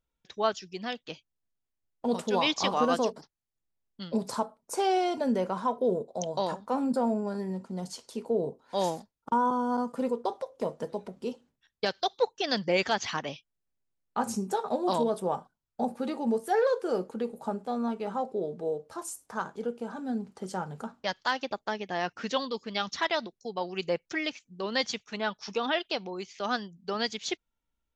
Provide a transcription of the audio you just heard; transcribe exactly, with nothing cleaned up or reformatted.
도와주긴 할게. 어, 어, 좀 좋아. 일찍 아, 그래서, 와가지고. 응. 어, 잡채는 내가 하고, 어, 어, 닭강정은 그냥 시키고, 어. 아, 그리고 떡볶이 어때, 떡볶이? 야, 떡볶이는 내가 잘해. 아, 진짜? 어, 어, 좋아, 좋아. 어, 그리고 뭐 샐러드, 그리고 간단하게 하고, 뭐 파스타, 이렇게 하면 되지 않을까? 야, 딱이다, 딱이다. 야, 그 정도 그냥 차려놓고, 막 우리 넷플릭스, 너네 집 그냥 구경할 게 뭐 있어. 한, 너네 집